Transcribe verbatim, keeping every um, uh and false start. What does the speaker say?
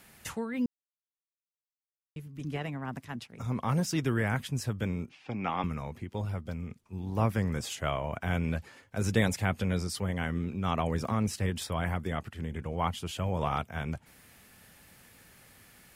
touring you've been getting around the country? Um, honestly, the reactions have been phenomenal. People have been loving this show. And as a dance captain, as a swing, I'm not always on stage, so I have the opportunity to watch the show a lot. And